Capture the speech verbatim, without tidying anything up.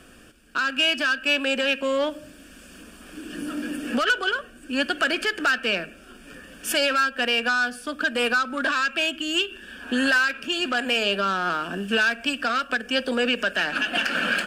आगे जाके मेरे को बोलो बोलो, ये तो परिचित बातें हैं। सेवा करेगा, सुख देगा, बुढ़ापे की लाठी बनेगा। लाठी कहाँ पड़ती है तुम्हें भी पता है।